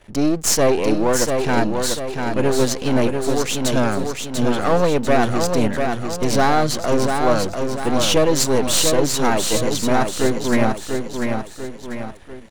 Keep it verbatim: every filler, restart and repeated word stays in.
Deeds say a word of kindness, but it was in a forced tone, and it was only about his dinner. His eyes overflowed, but he shut his lips so tight that his mouth grew grim.